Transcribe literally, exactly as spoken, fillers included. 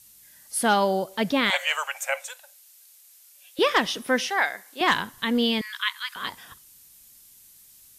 So again, have you ever been tempted? Yeah, sh- for sure. Yeah, I mean, I, like I,